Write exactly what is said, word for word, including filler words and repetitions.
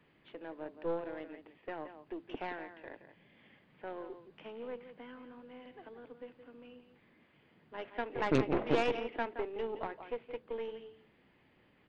of a daughter in itself through character. So can you expound on that a little bit for me? Like some, like creating something new artistically